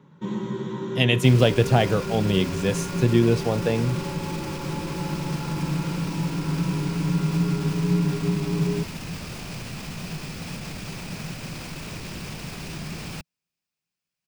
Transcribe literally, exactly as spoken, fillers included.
And it seems like the Tiger only exists to do this one thing.